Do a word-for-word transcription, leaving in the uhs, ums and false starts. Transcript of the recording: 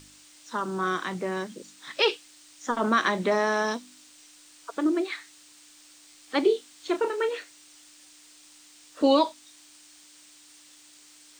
sama ada eh sama ada apa namanya tadi siapa namanya Hulk